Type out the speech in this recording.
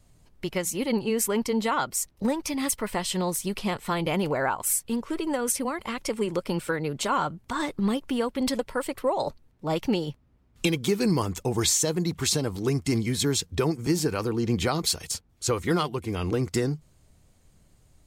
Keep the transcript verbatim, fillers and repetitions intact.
Because you didn't use LinkedIn Jobs. LinkedIn has professionals you can't find anywhere else, including those who aren't actively looking for a new job, but might be open to the perfect role, like me. In a given month, over seventy percent of LinkedIn users don't visit other leading job sites. So if you're not looking on LinkedIn...